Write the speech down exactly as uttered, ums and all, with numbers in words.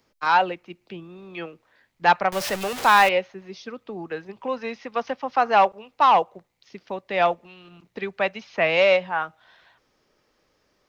pallet, pinho, dá para você montar essas estruturas. Inclusive, se você for fazer algum palco, se for ter algum trio pé de serra,